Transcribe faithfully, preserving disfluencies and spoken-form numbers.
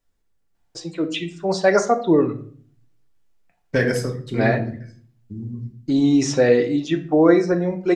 assim, que eu tive foi um Sega Saturno, Pega essa turma. né? Isso, é. E depois ali um Play